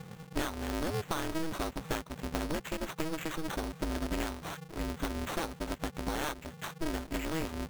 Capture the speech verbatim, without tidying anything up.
Now, in level five, he himself a faculty by which he distinguishes himself from everything else, means that himself is affected by objects, and that is reason.